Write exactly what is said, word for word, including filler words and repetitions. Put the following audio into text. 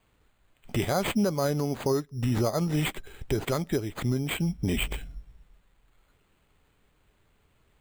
Die herrschende Meinung folgt dieser Ansicht des Landgerichts München nicht.